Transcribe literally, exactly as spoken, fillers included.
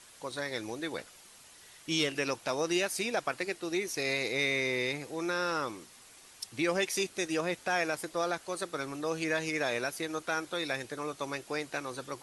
cosas en el mundo y bueno. Y el del octavo día, sí, la parte que tú dices, es eh, una... Dios existe, Dios está, Él hace todas las cosas, pero el mundo gira, gira, Él haciendo tanto y la gente no lo toma en cuenta, no se preocupa.